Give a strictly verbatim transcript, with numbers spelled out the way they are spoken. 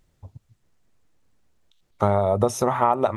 فده الصراحة علق